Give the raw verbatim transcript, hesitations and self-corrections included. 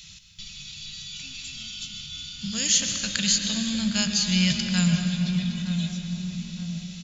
Вышивка крестом многоцветка.